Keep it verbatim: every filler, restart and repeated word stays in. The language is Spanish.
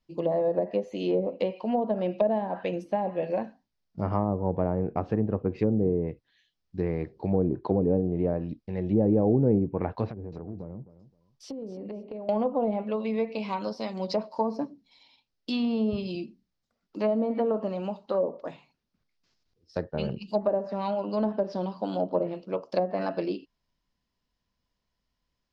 película, de verdad que sí, es, es como también para pensar, ¿verdad? Ajá, como para in- hacer introspección de, de cómo, le- cómo le va en el día, en el día a día a uno y por las cosas que se preocupa, ¿no? Sí, de que uno, por ejemplo, vive quejándose de muchas cosas y realmente lo tenemos todo, pues, en Exactamente. comparación a algunas personas como, por ejemplo, trata en la película.